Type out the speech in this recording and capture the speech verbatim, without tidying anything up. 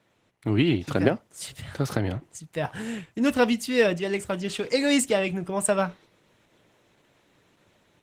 Oui, très Super, bien. super, Très, très bien. super. Une autre habituée euh, du Alex Radio Show, Héloïse, qui est avec nous. Comment ça va?